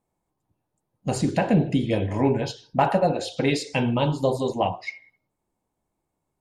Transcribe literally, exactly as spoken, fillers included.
La ciutat antiga en runes va quedar després en mans dels eslaus.